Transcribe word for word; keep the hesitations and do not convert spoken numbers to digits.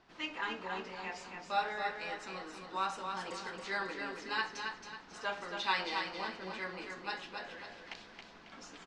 I think I'm going to have some butter and some of the blossom honey from Germany. It's not stuff from China. The one from Germany is much, much better.